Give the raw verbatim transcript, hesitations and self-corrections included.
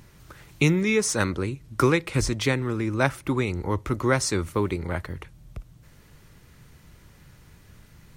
In the Assembly, Glick has a generally left-wing or progressive voting record.